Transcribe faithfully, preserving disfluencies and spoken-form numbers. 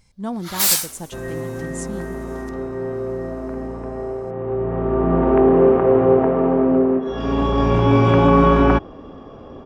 No one doubted that such a thing had been seen.